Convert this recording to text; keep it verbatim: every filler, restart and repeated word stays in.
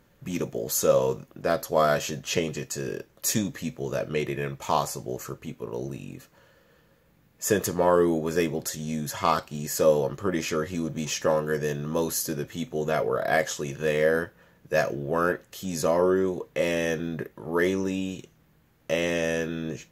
beatable. So that's why I should change it to two people that made it impossible for people to leave. Sentomaru was able to use Haki, so I'm pretty sure he would be stronger than most of the people that were actually there that weren't Kizaru and Rayleigh and